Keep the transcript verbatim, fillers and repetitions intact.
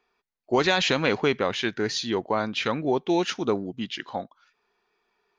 国家选委会表示得悉有关全国多处的舞弊指控。